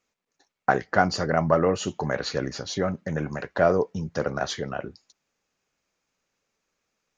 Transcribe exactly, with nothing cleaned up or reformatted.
Alcanza gran valor su comercialización en el mercado internacional.